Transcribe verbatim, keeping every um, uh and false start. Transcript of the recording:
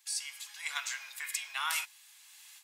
Received three hundred fifty-nine.